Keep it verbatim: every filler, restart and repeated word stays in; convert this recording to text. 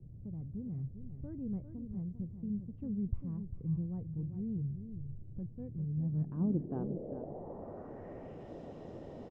For that dinner, Ferdy might sometimes have seen such a repast in delightful dreams, but certainly never out of them.